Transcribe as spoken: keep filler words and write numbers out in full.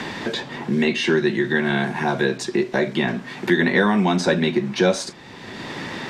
Make sure that you're going to have it, it, again, if you're going to err on one side, make it just